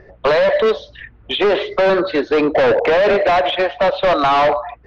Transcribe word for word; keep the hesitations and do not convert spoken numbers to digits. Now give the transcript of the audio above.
completos, gestantes em qualquer idade gestacional